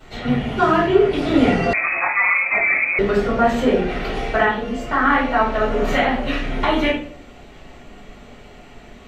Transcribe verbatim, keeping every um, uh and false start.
nove e quinhentos. Depois que eu passei pra revistar e tal, tava tudo certo. Aí